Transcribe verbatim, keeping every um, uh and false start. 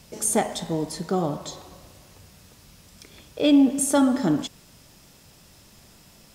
acceptable to God. In some countries,